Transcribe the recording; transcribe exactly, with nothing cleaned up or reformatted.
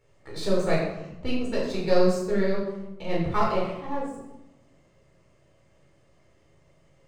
It shows like things that she goes through, and pro- it has